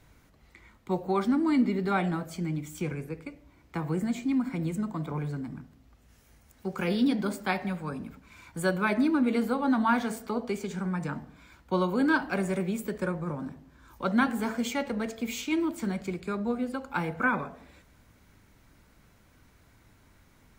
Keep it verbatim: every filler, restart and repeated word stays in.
По кожному індивідуально оцінені всі ризики та визначені механізми контролю за ними. В Україні достатньо воїнів. За два дні мобілізовано майже сто тисяч громадян. Половина – резервісти тероборони. Однак захищати батьківщину – це не тільки обов'язок, а й право.